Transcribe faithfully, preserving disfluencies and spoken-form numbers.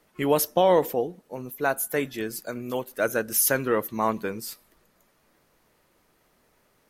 He was powerful on flat stages and noted as a descender of mountains.